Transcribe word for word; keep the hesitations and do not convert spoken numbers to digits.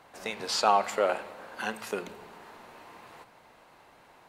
I think the Sartre anthem